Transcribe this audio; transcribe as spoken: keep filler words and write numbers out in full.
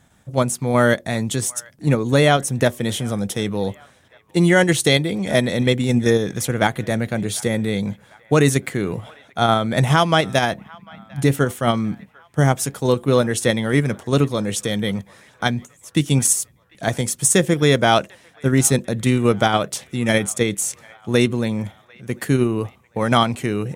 once more and just, you know, lay out some definitions on the table. In your understanding and, and maybe in the, the sort of academic understanding, what is a coup? Um, and how might that differ from perhaps a colloquial understanding or even a political understanding? I'm speaking, I think, specifically about the recent ado about the United States labeling the coup or non-coup